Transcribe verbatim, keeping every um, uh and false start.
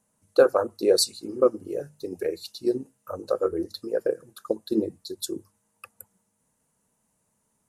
Wieder wandte er sich immer mehr den Weichtieren anderer Weltmeere und Kontinente zu.